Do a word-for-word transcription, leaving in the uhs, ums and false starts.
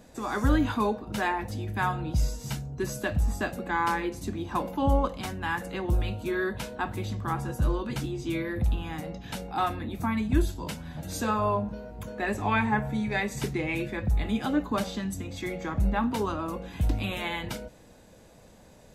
So I really hope that you found me the step-to-step guides to be helpful, and that it will make your application process a little bit easier, and um, you find it useful. So that is all I have for you guys today. If you have any other questions, make sure you drop them down below, and